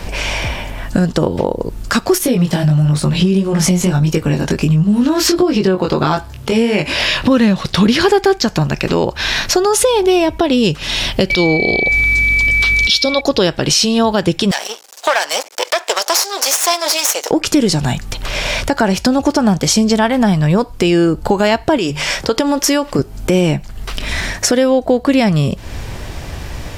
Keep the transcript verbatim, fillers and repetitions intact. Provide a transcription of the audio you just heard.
うんと過去性みたいなものをそのヒーリングの先生が見てくれた時にものすごいひどいことがあって、もうね鳥肌立っちゃったんだけど、そのせいでやっぱりえっと人のことをやっぱり信用ができない。ほらねって、だって私の実際の人生で起きてるじゃないって、だから人のことなんて信じられないのよっていう子がやっぱりとても強くって、それをこうクリアに